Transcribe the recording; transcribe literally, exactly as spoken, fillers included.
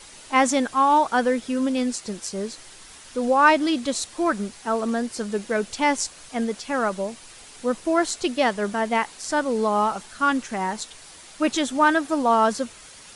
As in all other human instances, the widely discordant elements of the grotesque and the terrible were forced together by that subtle law of contrast which is one of the laws of